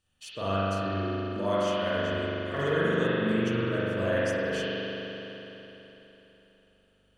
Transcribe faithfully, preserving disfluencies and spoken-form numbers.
spot to launch strategy, are there any like major red flags that I should